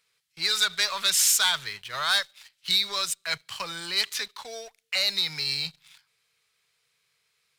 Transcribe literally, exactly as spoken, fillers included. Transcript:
He is a bit of a savage, all right? He was a political enemy